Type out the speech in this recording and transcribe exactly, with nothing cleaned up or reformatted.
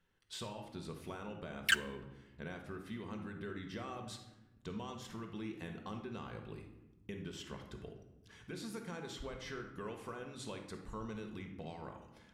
Soft as a flannel bathrobe, and after a few hundred dirty jobs, demonstrably and undeniably indestructible. This is the kind of sweatshirt girlfriends like to permanently borrow.